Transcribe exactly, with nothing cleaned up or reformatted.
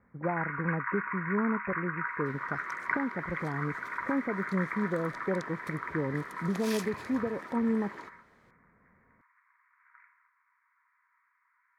Guardo una decisione per l'esistenza, senza proclami, senza definitive e austere costrizioni. Bisogna decidere ogni mattina.